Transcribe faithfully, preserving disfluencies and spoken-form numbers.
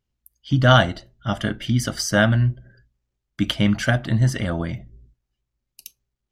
He died after a piece of salmon became trapped in his airway.